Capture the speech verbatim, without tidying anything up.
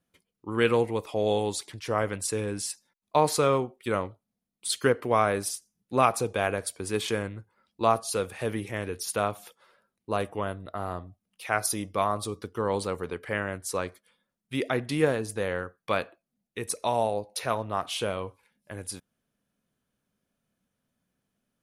riddled with holes, contrivances. Also, you know, script-wise, lots of bad exposition, lots of heavy-handed stuff, like when um, Cassie bonds with the girls over their parents. Like, the idea is there, but it's all tell, not show, and it's